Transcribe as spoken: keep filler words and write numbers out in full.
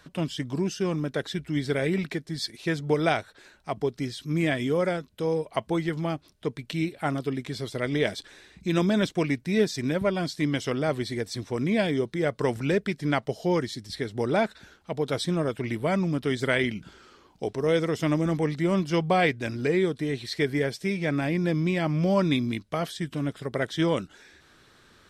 των συγκρούσεων μεταξύ του Ισραήλ και της Χεσμπολάχ από τις μία η ώρα το απόγευμα τοπική Ανατολικής Αυστραλίας. Οι Ηνωμένες Πολιτείες συνέβαλαν στη μεσολάβηση για τη συμφωνία, η οποία προβλέπει την αποχώρηση της Χεσμπολάχ από τα σύνορα του Λιβάνου με το Ισραήλ. Ο πρόεδρος των ΗΠΑ, Τζο Μπάιντεν, λέει ότι έχει σχεδιαστεί για να είναι μία μόνιμη πάυση των εχθροπραξιών.